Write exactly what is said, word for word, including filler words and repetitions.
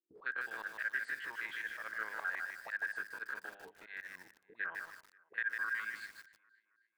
applicable in every situation of your life, and it's applicable in, you know, every